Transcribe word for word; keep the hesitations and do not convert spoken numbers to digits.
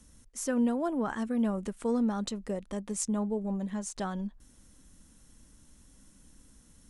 So no one will ever know the full amount of good that this noble woman has done.